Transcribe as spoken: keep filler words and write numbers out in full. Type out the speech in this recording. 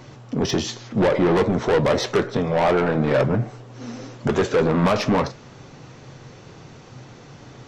which is what you're looking for by spritzing water in the oven. But this does a much more